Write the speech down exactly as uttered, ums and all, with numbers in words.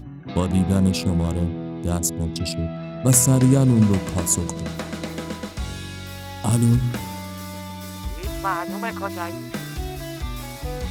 با دیدن شماره دست پاچه شد و سریعا اون رو پاسخ داد. الو؟ این معلومه کجایی؟